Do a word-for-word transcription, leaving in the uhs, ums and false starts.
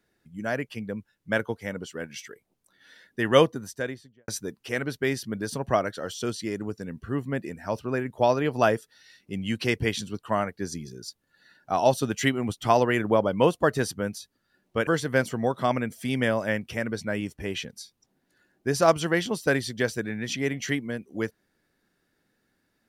United Kingdom Medical Cannabis Registry. They wrote that the study suggests that cannabis-based medicinal products are associated with an improvement in health-related quality of life in U K patients with chronic diseases. Uh, also, the treatment was tolerated well by most participants, but adverse events were more common in female and cannabis-naive patients. This observational study suggests that initiating treatment with